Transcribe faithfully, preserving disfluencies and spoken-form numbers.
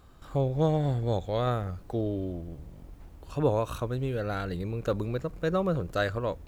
เขาก็บอกว่ากูเขาบอกว่าเขาไม่มีเวลาอะไรอย่างเงี้ยมึงแต่มึงไม่ต้องไม่ต้องไปสนใจเขาหรอก